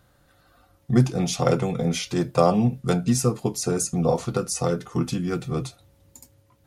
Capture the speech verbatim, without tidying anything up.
Mitentscheidung entsteht dann, wenn dieser Prozess im Laufe der Zeit kultiviert wird.